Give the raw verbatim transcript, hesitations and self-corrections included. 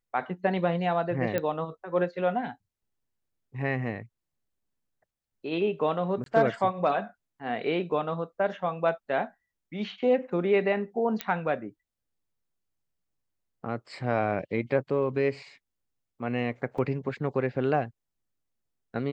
পাকিস্তানি বাহিনী আমাদের হ্যাঁ দেশে গণহত্যা করেছিল না? হ্যাঁ হ্যাঁ, এই বুঝতে গণহত্যার পারছি। সংবাদ, হ্যাঁ, এই গণহত্যার সংবাদটা বিশ্বে ছড়িয়ে দেন কোন সাংবাদিক? আচ্ছা, এইটা তো বেশ মানে একটা কঠিন প্রশ্ন করে ফেললা। আমি